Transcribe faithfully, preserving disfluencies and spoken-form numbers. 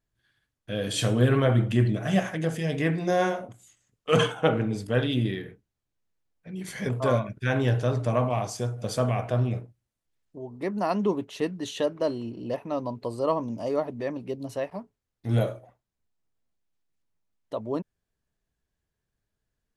آه، شاورما بالجبنه، اي حاجه فيها جبنه. بالنسبه لي يعني في حته اه. تانية تالتة رابعة ستة سبعة تامنة. والجبنة عنده بتشد الشدة اللي احنا ننتظرها من اي واحد بيعمل جبنة سايحة. لا. طب وانت